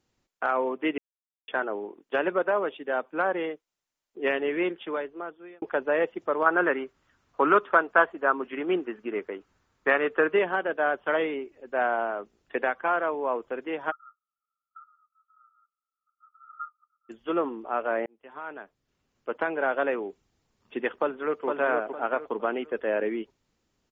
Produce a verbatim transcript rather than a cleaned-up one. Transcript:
او د دې شانه و. جالبه دا وه چې د پلار یعنې ویل چې وایي زما زوی هم قضایتي پروا نه لري، خو لطفا تاسې دا مجرمین دزګیرې کوي. یعنې تر دې حده دا سړی د فداکاره و او تر دې حده ظلم هغه امتحانه په تنګ راغلی و چې د خپل زړه ټوټه هغه قربانۍ ته تیاروي.